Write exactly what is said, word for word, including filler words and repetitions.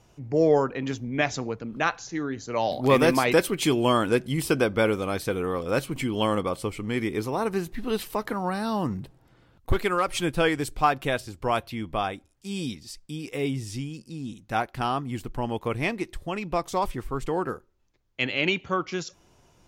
board and just messing with them, not serious at all. Well, and that's might... that's what you learn. That you said that better than I said it earlier. That's what you learn about social media is a lot of it is people just fucking around. Quick interruption to tell you this podcast is brought to you by Eaze, E A Z E dot com. Use the promo code HAM. Get twenty bucks off your first order. And any purchase